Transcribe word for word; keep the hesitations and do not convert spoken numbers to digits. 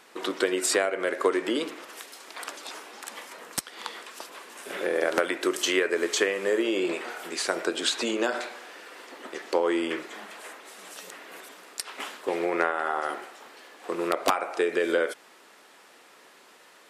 Potuta iniziare mercoledì eh, alla liturgia delle ceneri di Santa Giustina e poi con una, con una parte del